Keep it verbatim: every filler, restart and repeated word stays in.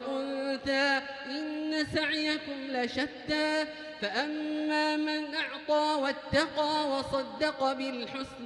أنثى إن سعيكم لشتى فأما من أعطى واتقى وصدق بالحسنى